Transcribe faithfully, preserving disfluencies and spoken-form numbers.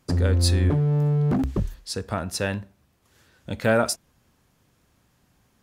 to go to, say, pattern ten. Okay, that's